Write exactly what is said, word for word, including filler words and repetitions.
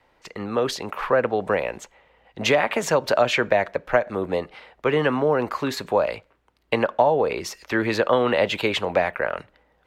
and most incredible brands. Jack has helped to usher back the prep movement, but in a more inclusive way, and always through his own educational background.